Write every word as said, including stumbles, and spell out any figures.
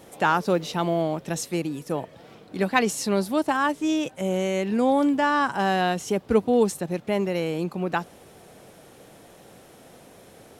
stato, diciamo, trasferito. I locali si sono svuotati, eh, l'Onda eh, si è proposta per prendere in comodato